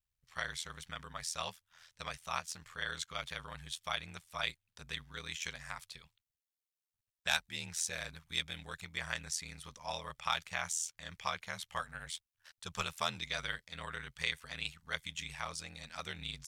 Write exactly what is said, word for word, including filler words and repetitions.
prior service member myself, that my thoughts and prayers go out to everyone who's fighting the fight that they really shouldn't have to. That being said, we have been working behind the scenes with all of our podcasts and podcast partners to put a fund together in order to pay for any refugee housing and other needs